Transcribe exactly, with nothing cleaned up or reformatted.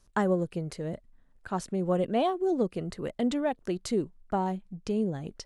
I will look into it. Cost me what it may, I will look into it, and directly, too, by daylight.